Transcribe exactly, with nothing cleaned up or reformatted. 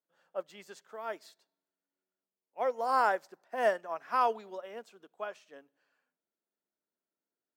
of Jesus Christ. Our lives depend on how we will answer the question,